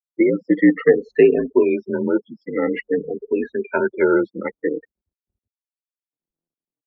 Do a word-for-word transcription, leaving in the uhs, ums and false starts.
The Institute trains state employees in emergency management and police and counter-terrorism activities.